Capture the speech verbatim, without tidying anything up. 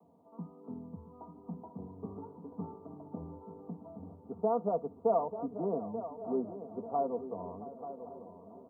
The soundtrack itself begins with the title song,